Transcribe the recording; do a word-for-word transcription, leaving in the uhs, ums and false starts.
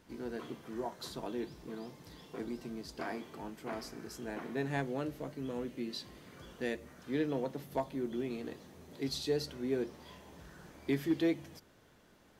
you know, that look rock solid, you know, everything is tight, contrast and this and that, and then have one fucking Maori piece that you didn't know what the fuck you were doing in it. It's just weird. If you take